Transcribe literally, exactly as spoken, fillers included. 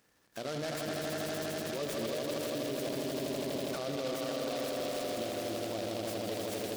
At our next meeting, was the